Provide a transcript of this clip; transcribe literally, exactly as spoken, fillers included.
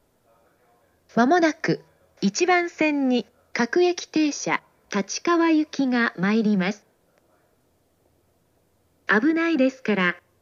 まもなくいちばん線に各駅停車立川行きが参ります。危ないですから